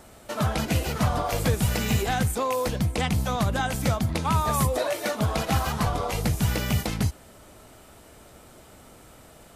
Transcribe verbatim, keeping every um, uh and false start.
Fifty years old, get orders your power.